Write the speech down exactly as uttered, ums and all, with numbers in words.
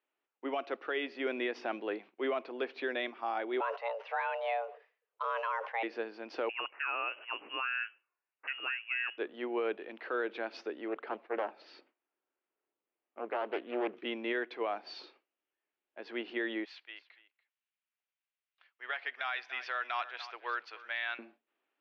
We want to praise you in the assembly. We want to lift your name high. We want to enthrone you on our praises. And so that you would encourage us, that you would comfort us. Oh God, that you would be near to us as we hear you speak. We recognize these are not just the words of man,